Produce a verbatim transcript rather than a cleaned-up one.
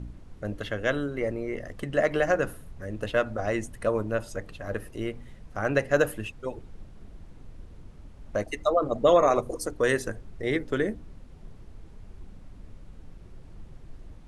فانت شغال يعني اكيد لاجل هدف، يعني انت شاب عايز تكون نفسك مش عارف ايه، فعندك هدف للشغل. فاكيد طبعا هتدور على فرصه كويسه. ايه بتقول ايه؟